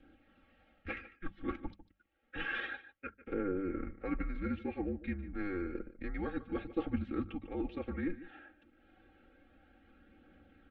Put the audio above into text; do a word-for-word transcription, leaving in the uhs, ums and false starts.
آه، انا بالنسبه لي بصراحه ممكن، آه، يعني واحد واحد صاحبي اللي سالته كان اقرب صاحب ليا